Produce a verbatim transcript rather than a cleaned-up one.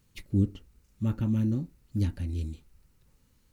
Wich kuot makamano nyaka nene.